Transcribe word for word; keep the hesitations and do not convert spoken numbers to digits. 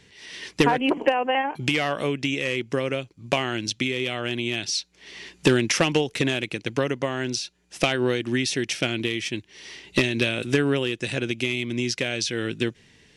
They're How do you spell that? B R O D A, Broda Barnes, B A R N E S. They're in Trumbull, Connecticut, the Broda Barnes Thyroid Research Foundation, and uh, they're really at the head of the game, and these guys are they're